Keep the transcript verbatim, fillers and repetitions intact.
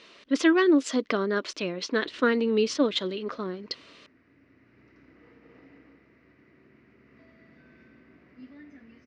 Mister Reynolds had gone upstairs, not finding me socially inclined.